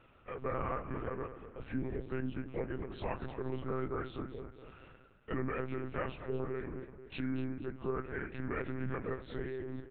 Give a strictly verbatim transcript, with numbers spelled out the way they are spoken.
And uh, you have a, a few little things you plug into the sockets, but it was very, very simple. And imagine fast forwarding to the current age, imagine you have that same